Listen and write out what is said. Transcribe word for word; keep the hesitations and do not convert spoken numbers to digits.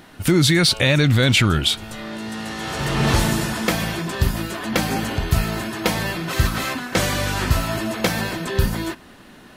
enthusiasts and adventurers.